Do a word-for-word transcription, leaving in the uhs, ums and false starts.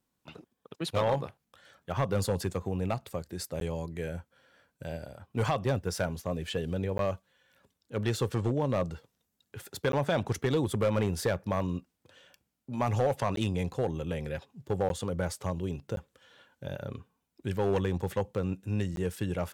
Det blir spännande. Ja, jag hade en sån situation i natt faktiskt där jag, eh, nu hade jag inte sämstan i och för sig, men jag var, jag blev så förvånad. Spelar man femkortsspel så börjar man inse att man, man har fan ingen koll längre på vad som är bäst hand och inte. Eh, vi var all in på floppen nio fyra